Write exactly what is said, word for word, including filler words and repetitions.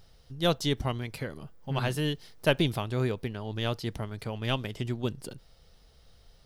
要接 primary care 嘛，我们还是在病房就会有病人，我们要接 primary care， 我们要每天去问诊。